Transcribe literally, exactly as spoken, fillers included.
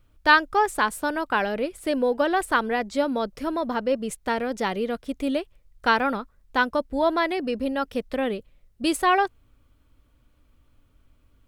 ତାଙ୍କ ଶାସନ କାଳରେ ସେ ମୋଗଲ ସାମ୍ରାଜ୍ୟ ମଧ୍ୟମ ଭାବେ ବିସ୍ତାର ଜାରି ରଖିଥିଲେ, କାରଣ ତାଙ୍କ ପୁଅମାନେ ବିଭିନ୍ନ କ୍ଷେତ୍ରରେ ବିଶାଳ